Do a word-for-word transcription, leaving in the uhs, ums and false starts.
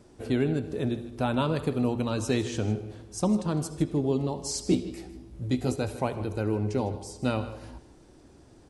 If you're in the, in the dynamic of an organisation, sometimes people will not speak because they're frightened of their own jobs. Now,